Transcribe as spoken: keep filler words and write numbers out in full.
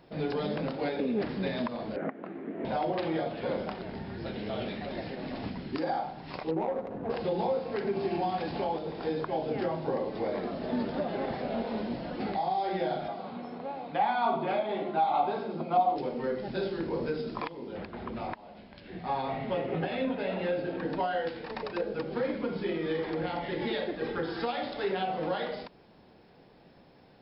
And the resident Wednesday stands on there. Now what are we up to? Yeah. The lowest, the lowest frequency one is called is called the jump rope wave. Ah yes. Now Dave, now this is another one where this record this is a little different, but not much. Uh, but the main thing is it requires the, the frequency that you have to hit to precisely have the right